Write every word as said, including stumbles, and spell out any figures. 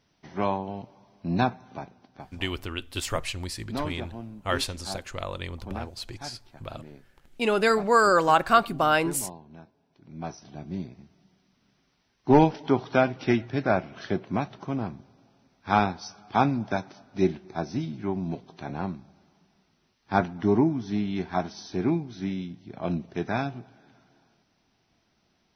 do with the disruption we see between our sense of sexuality and what the Bible speaks about. You know, there were a lot of concubines. گفت دختر کی پدر خدمت کنم هست پندت دلپذیر و مقتنم هر دو روزی هر سه روزی آن پدر